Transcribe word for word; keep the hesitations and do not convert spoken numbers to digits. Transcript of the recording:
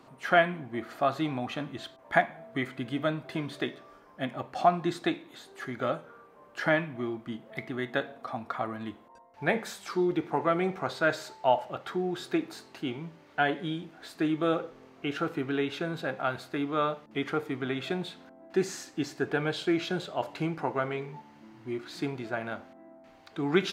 Trend with fuzzy motion is packed with the given team state, and upon this state is triggered, trend will be activated concurrently. Next, through the programming process of a two-state team, that is stable atrial fibrillations and unstable atrial fibrillations, this is the demonstrations of team programming with SimDesigner. To reach